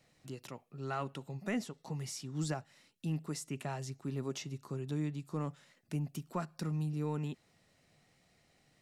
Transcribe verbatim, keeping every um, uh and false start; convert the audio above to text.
dietro l'autocompenso, come si usa in questi casi. Qui le voci di corridoio dicono ventiquattro milioni.